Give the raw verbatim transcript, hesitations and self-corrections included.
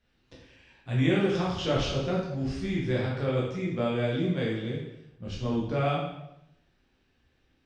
אני ער לכך שהשחטת גופי והכרתי ברעלים האלה משמעותה